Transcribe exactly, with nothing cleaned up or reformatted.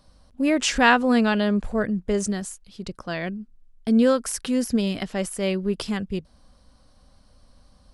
"We are traveling on an important business," he declared, "and you'll excuse me if I say we can't be